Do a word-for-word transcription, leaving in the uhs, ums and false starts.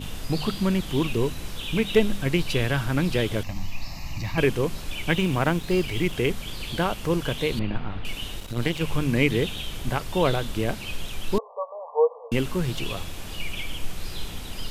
ᱢᱩᱠᱩᱴᱢᱚᱱᱤᱯᱩᱨ ᱫᱚ ᱢᱤᱫᱴᱮᱱ ᱟᱹᱰᱤ ᱪᱮᱦᱨᱟ ᱦᱟᱱᱟᱝ ᱡᱟᱭᱜᱟ ᱠᱟᱱᱟ, ᱡᱟᱦᱟᱸ ᱨᱮᱫᱚ ᱟᱹᱰᱤ ᱢᱟᱨᱟᱝᱛᱮ ᱫᱷᱤᱨᱤᱛᱮ ᱫᱟᱜ ᱛᱚᱞ ᱠᱟᱛᱮ ᱢᱮᱱᱟᱜᱼᱟ᱾ ᱱᱚᱸᱰᱮ ᱡᱚᱠᱷᱚᱱ ᱱᱟᱹᱭ ᱨᱮ ᱫᱟᱜ ᱠᱚ ᱟᱲᱟᱜ ᱜᱮᱭᱟ, ᱩᱱ ᱫᱚᱢᱮ ᱦᱚᱲ ᱧᱮᱧᱮᱞ ᱠᱚ ᱦᱤᱡᱩᱜᱼᱟ᱾